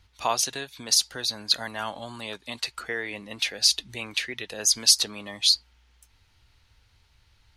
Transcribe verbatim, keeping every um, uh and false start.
Positive misprisms are now only of antiquarian interest, being treated as misdemeanors.